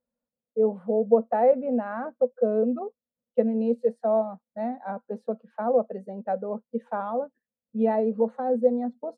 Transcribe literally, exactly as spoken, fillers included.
eu vou botar a Ebiná tocando, que no início é só, né, a pessoa que fala, o apresentador que fala, e aí vou fazer minhas posturas.